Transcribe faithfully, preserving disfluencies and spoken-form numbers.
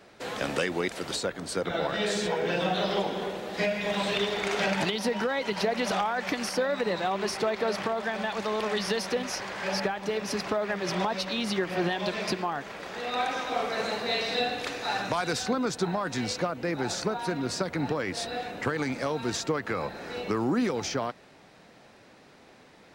And they wait for the second set of marks. And these are great. The judges are conservative. Elvis Stojko's program met with a little resistance. Scott Davis's program is much easier for them to, to mark. By the slimmest of margins, Scott Davis slips into second place, trailing Elvis Stojko. The real shock